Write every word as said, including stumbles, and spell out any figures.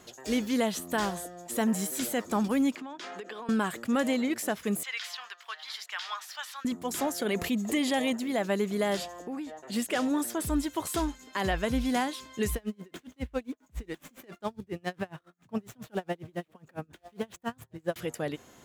Les Village Stars, samedi six septembre uniquement, de grandes marques mode et luxe offrent une sélection de produits jusqu'à moins soixante-dix pour cent sur les prix déjà réduits La Vallée Village. Oui, jusqu'à moins soixante-dix pour cent. À La Vallée Village, le samedi de toutes les folies, c'est le six septembre dès neuf heures. Conditions sur la vallée village point com. Village Stars, les offres étoilées.